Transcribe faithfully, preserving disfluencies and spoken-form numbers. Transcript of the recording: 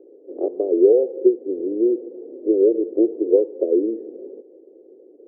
a maior fake news que um homem público do nosso país